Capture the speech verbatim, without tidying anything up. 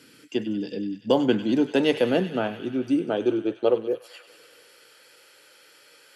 ال الدمبل بإيده التانية كمان مع إيده دي، مع إيده اللي بيتمرّن بيها.